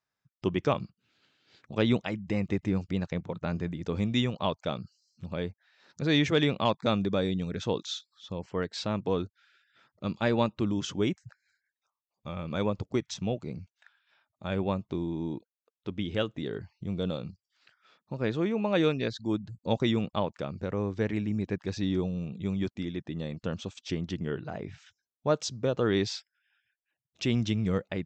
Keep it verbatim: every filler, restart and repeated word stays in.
to become. Okay, yung identity yung pinaka-importante dito, hindi yung outcome. Okay? Kasi usually yung outcome, di ba, yun yung results. So, for example, um, I want to lose weight. Um, I want to quit smoking. I want to to be healthier. Yung ganon. Okay, so yung mga yun, yes, good. Okay yung outcome. Pero very limited kasi yung, yung utility niya in terms of changing your life. What's better is changing your